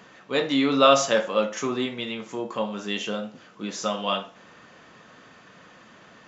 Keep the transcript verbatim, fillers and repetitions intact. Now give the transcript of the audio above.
When did you last have a truly meaningful conversation with someone?